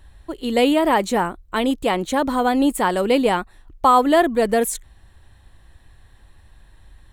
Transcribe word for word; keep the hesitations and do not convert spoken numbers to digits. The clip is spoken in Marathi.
इलैयाराजा आणि त्यांच्या भावांनी चालवलेल्या पावलर ब्रदर्स